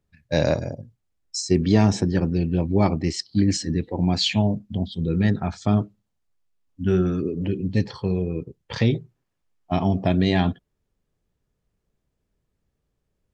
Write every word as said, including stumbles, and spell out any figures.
Euh, c'est bien, c'est-à-dire de- d'avoir des skills et des formations dans ce domaine afin de, de- d'être euh, prêt à entamer un